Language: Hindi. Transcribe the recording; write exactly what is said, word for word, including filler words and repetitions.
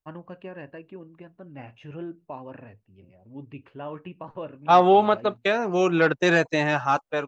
इंसानों का क्या रहता है कि उनके अंदर नेचुरल पावर रहती है यार, वो दिखलावटी पावर नहीं हाँ, वो होती मतलब भाई। क्या है, वो लड़ते रहते हैं, हाथ पैर